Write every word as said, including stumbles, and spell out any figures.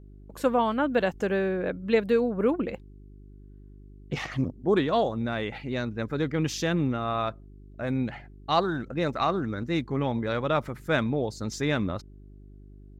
Och så varnad, berättar du. Blev du orolig? Både ja och nej egentligen. För att jag kunde känna en all, rent allmänt i Colombia. Jag var där för fem år sedan senast.